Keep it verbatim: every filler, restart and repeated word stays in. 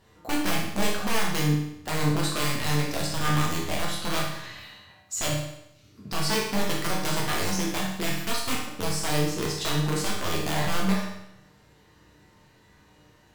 Kuten Rick Hornbyn tämän Uskollinen äänityöstä romaanin perustuma, se tosi muuten kertoo tosi paljon siitä leffasta, jossa ei siis John Cusack oli tämä Rob.